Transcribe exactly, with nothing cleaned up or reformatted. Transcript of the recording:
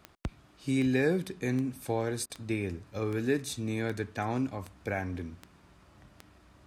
He lived in Forest Dale, a village near the town of Brandon.